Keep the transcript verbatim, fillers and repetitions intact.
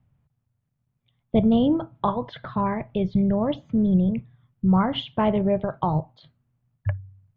The name Altcar is Norse meaning "marsh by the river Alt".